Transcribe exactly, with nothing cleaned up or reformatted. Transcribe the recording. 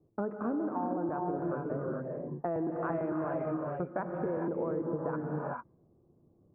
like, I'm an all or nothing person, and I am like perfection or disaster.